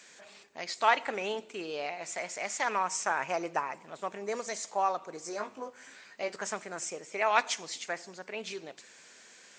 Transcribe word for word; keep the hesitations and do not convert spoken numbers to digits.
Historicamente, essa, essa é a nossa realidade. Nós não aprendemos na escola, por exemplo, a educação financeira. Seria ótimo se tivéssemos aprendido, né?